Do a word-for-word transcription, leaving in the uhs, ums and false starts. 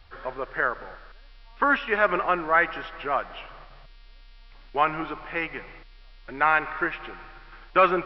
of the parable. First, you have an unrighteous judge, one who's a pagan, a non-Christian, doesn't